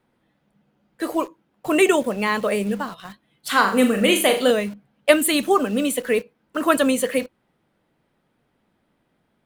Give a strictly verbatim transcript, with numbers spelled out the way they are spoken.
คือคุณคุณได้ดูผลงานตัวเองหรือเปล่าคะฉากเนี่ยเหมือนไม่ได้เซตเลย เอ็ม ซี พูดเหมือนไม่มีสคริปต์มันควรจะมีสคริปต์